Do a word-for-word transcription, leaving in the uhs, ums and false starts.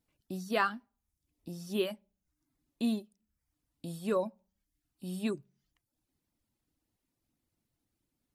я, є, і, йо, ю.